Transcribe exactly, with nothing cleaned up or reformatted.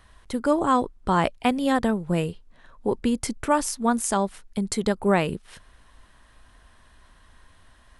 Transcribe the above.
To go out by any other way would be to thrust oneself into the grave.